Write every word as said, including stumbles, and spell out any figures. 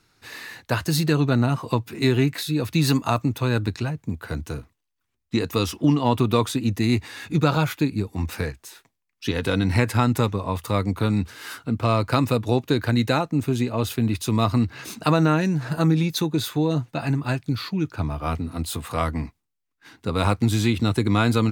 dachte sie darüber nach, ob Erik sie auf diesem Abenteuer begleiten könnte. Die etwas unorthodoxe Idee überraschte ihr Umfeld. Sie hätte einen Headhunter beauftragen können, ein paar kampferprobte Kandidaten für sie ausfindig zu machen. Aber nein, Amelie zog es vor, bei einem alten Schulkameraden anzufragen. Dabei hatten sie sich nach der gemeinsamen